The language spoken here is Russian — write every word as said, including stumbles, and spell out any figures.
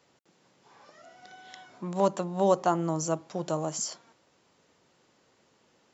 вот вот оно запуталось